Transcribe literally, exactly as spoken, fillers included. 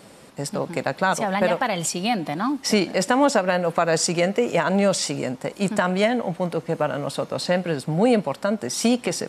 Esto uh-huh. queda claro. Se hablan Pero, ya para el siguiente, ¿no? Sí, estamos hablando para el siguiente y años siguientes. Y uh-huh. también un punto que para nosotros siempre es muy importante, sí que se